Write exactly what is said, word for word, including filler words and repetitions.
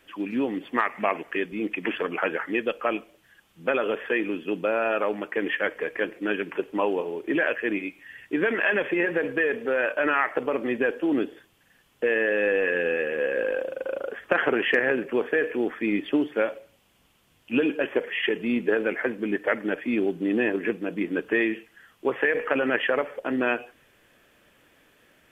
واليوم سمعت بعض القياديين كي بشرى بالحاجة حميدة قال بلغ السيل الزبار أو ما كانش هكا، كانت نجم تتموه إلى آخره. إذا أنا في هذا الباب أنا أعتبرني إذا تونس استخرج شهادة وفاته في سوسة، للأسف الشديد هذا الحزب اللي تعبنا فيه وبنيناه وجبنا به نتائج، وسيبقى لنا شرف أن